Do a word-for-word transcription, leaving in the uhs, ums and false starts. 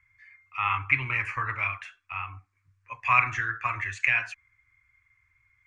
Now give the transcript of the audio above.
Um, people may have heard about um, Pottinger, Pottinger's cats.